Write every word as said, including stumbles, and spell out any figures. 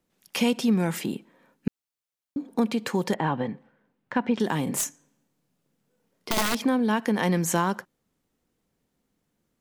Katie Murphy und die tote Erbin. Kapitel eins. Der Leichnam lag in einem Sarg